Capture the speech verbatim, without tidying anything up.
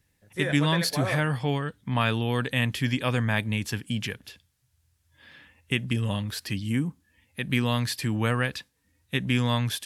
Sí, it belongs to Herhor, my lord, and to the other magnates of Egypt. It belongs to you. It belongs to Weret. It belongs